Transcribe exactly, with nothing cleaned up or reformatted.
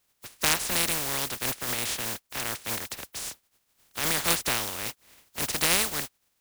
a fascinating world of information at our fingertips. I'm your host, Alloy, and today we're